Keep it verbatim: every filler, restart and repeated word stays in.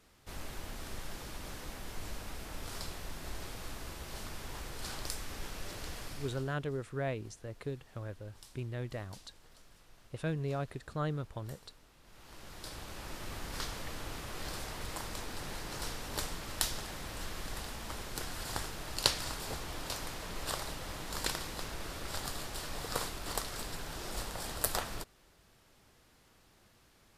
It was a ladder of rays, there could, however, be no doubt. If only I could climb upon it.